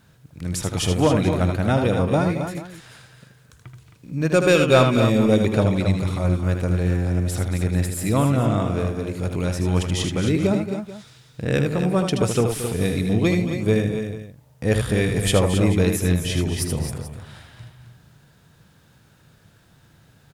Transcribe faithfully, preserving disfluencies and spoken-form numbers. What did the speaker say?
למשחק השבוע, נגיד גרן קנריה בבית. נדבר גם אולי בכמה מילים ככה באמת על המשחק נגד נס ציונה, ולקראת אולי הסיבוב השלישי בליגה. וכמובן שבסוף הימורים, ואיך אפשר בלי בעצם שיעור היסטוריה.